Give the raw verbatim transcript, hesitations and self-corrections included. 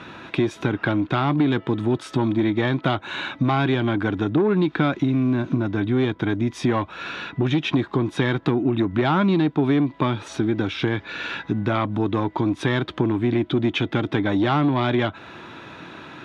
Orkester Cantabile pod vodstvom dirigenta Marjana Gardadolnika in nadaljuje tradicijo božičnih koncertov v Ljubljani. Naj povem pa seveda še, da bodo koncert ponovili tudi četrtega januarja.